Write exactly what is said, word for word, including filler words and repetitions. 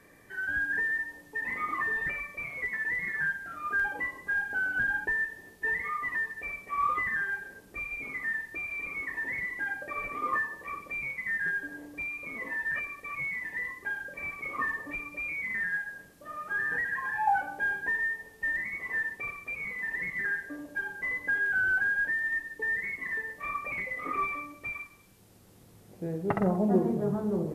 네, 그렇게 한도. 한도.